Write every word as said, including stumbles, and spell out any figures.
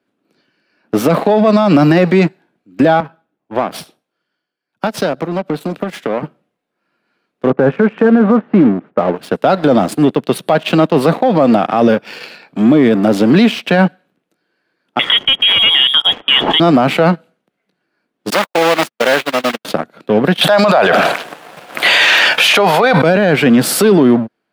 Захована на небі для вас. А це написано про що? Про те, що ще не зовсім сталося, так, для нас. Ну, тобто спадщина то захована, але ми на землі ще. А наша захована, збережена на небесах. Добре, читаємо далі. Що ви бережені силою